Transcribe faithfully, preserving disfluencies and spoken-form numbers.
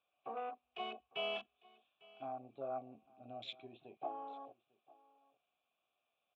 and um, a nice acoustic.